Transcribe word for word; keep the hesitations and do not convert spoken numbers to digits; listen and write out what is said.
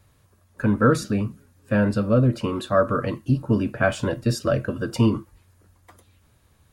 Conversely, fans of other teams harbor an equally passionate dislike of the team.